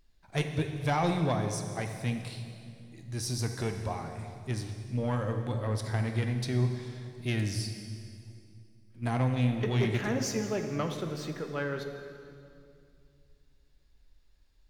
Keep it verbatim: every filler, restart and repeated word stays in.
I, but value-wise, I think this is a good buy, is more what I was kind of getting to, is not only will it, you it get... It kind of seems like most of the Secret Lairs